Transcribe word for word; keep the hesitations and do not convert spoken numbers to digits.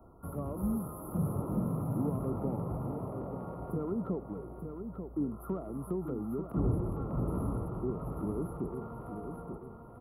Come, you are born. Terry Copley, Terry Copley in Transylvania. It's wicked.